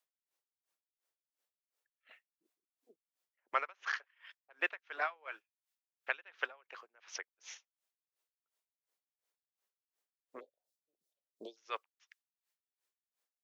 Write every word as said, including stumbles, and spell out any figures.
ما انا بس خ- خليتك في الاول خليتك في الاول تاخد نفسك بس. بالظبط.